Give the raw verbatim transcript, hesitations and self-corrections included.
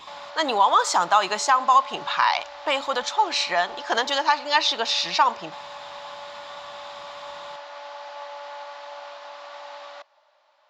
那你往往想到一个箱包品牌背后的创始人，你可能觉得它应该是个时尚品牌。